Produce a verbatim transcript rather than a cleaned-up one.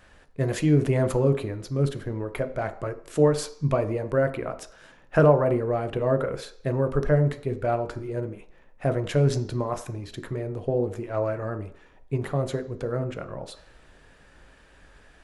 and a few of the Amphilochians, most of whom were kept back by force by the Ambraciots, had already arrived at Argos and were preparing to give battle to the enemy, having chosen Demosthenes to command the whole of the allied army in concert with their own generals.